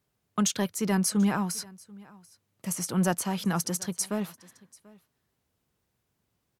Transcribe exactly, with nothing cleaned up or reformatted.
und streckt sie dann zu mir aus. Das ist unser Zeichen aus Distrikt zwölf.